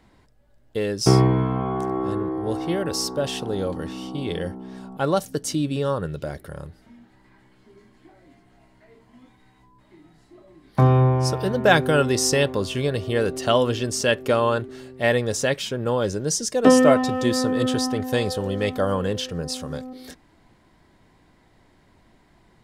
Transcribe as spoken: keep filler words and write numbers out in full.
is, and we'll hear it especially over here, I left the T V on in the background. So in the background of these samples, you're going to hear the television set going, adding this extra noise, and this is going to start to do some interesting things when we make our own instruments from it.